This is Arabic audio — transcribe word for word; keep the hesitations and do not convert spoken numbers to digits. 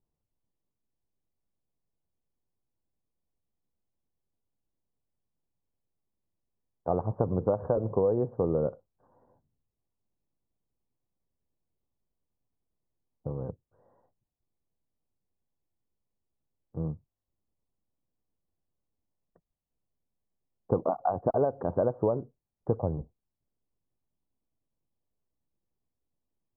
على حسب مسخن كويس ولا لا. تمام. مم. طب اسالك اسالك سؤال تقني.